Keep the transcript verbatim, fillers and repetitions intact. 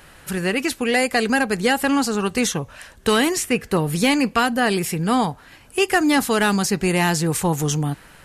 Φρυδερίκης που λέει καλημέρα παιδιά, θέλω να σας ρωτήσω, το ένστικτο βγαίνει πάντα αληθινό ή καμιά φορά μας επηρεάζει ο φόβος μας?